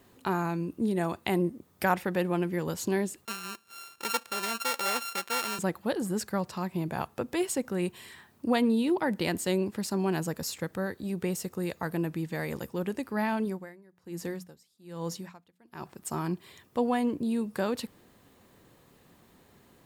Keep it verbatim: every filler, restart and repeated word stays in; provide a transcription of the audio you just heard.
um, you know, and God forbid one of your listeners is a pole dancer or a stripper and is like, what is this girl talking about? But basically, when you are dancing for someone as like a stripper, you basically are going to be very like low to the ground. You're wearing your pleasers, those heels, you have different outfits on. But when you go to